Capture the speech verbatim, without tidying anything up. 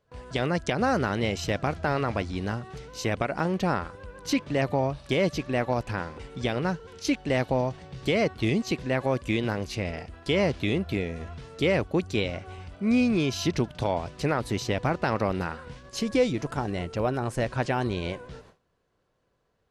yang na kya na na ne shebar tang nang ba yi na shebar ang cha chik le go ge chik le go tang yang na chik le go ge dun chik le go ju nang che ge dun dun ge gu ge ni ni xi zhu to ti na zu shebar tang ro na 七节预祝看呢，这晚能塞卡家呢。